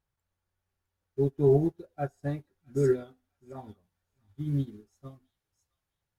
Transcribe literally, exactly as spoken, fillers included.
Autoroute A cinq Belun - Langres, dix mille cent